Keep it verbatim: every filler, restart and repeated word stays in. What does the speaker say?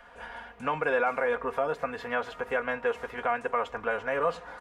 Nombre de Land Raider cruzado, están diseñados especialmente o específicamente para los templarios negros.